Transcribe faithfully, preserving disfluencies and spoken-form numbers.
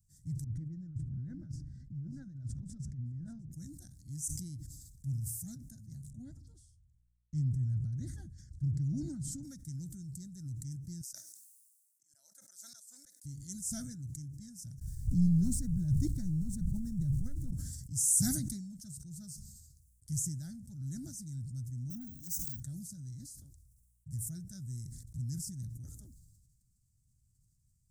¿Y por qué vienen los problemas? Y una de las cosas que me he dado cuenta es que por falta de acuerdos entre la pareja, porque uno asume que el otro entiende lo que él piensa y la otra persona asume que él sabe lo que él piensa y no se platican, no se ponen de acuerdo y saben que hay muchas cosas que se dan problemas en el matrimonio es a causa de esto, de falta de ponerse de acuerdo.